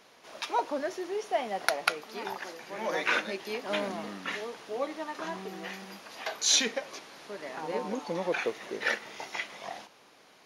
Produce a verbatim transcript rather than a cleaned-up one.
もうこの涼しさになったら平気。もう平気。平気。氷がなくなってるね。そうだよね。もっとなかったっけ。